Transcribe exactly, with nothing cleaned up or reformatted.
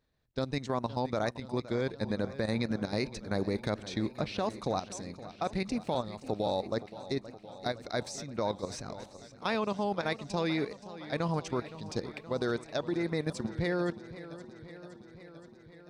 Done things around the home that I think look good, and then a bang in the night, and I wake up to a shelf collapsing, a painting falling off the wall. Like, it, I've, I've seen it all go south. I own a home, and I can tell you, I know how much work it can take, whether it's everyday maintenance and repair,